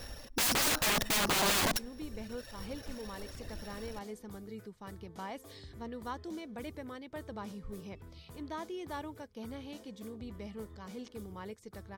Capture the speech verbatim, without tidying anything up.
जनूबी बहरुल साहिल के मुमालिक से टकराने वाले समुद्री तूफान के बायस वनुवातु में बड़े पैमाने पर तबाही हुई है। इमदादी इदारों का कहना है कि जनूबी बहरुल साहिल के मुमालिक से टकरा